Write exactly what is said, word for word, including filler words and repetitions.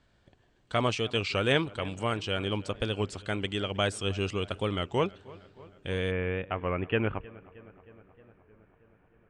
כמה שיותר שלם, כמובן שאני לא מצפה לראות שחקן בגיל ארבע עשרה שיש לו את הכל מהכל, אבל אני כן מחפש